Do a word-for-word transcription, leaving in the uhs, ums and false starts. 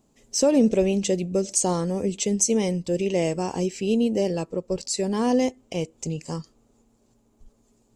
Solo in provincia di Bolzano il censimento rileva ai fini della proporzionale etnica.